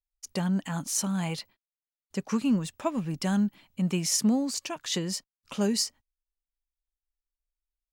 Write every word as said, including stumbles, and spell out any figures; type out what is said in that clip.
done outside. The cooking was probably done in these small structures close